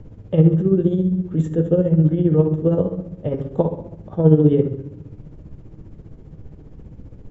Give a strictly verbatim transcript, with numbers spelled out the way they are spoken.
Andrew Lee, Christopher Henry Rothwell, and Kok Hong Lien.